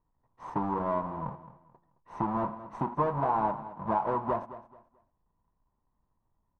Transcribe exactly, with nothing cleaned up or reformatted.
C'est euh, c'est pas de la, de la haute gastrite.